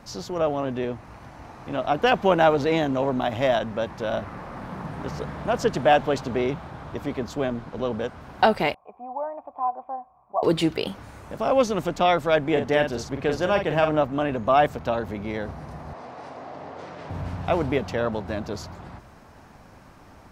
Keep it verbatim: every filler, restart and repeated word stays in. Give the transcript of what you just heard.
This is what I want to do. You know, at that point I was in over my head, but uh, it's not such a bad place to be if you can swim a little bit. Okay. If you weren't a photographer, what would you be? If I wasn't a photographer, I'd be a dentist, because then I could have enough money to buy photography gear. I would be a terrible dentist.